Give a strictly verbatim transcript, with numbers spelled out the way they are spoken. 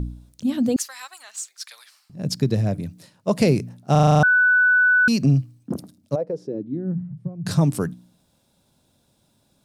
Yeah, thanks for having us. Thanks, Kelly. Yeah, it's good to have you. Okay, uh, Eaton, like I said, you're from Comfort.